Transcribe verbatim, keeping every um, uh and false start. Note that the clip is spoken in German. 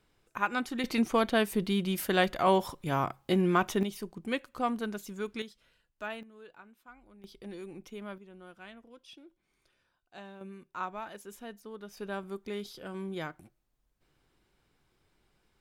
Hat natürlich den Vorteil für die, die vielleicht auch ja in Mathe nicht so gut mitgekommen sind, dass sie wirklich bei Null anfangen und nicht in irgendein Thema wieder neu reinrutschen. Ähm, aber es ist halt so, dass wir da wirklich ähm, ja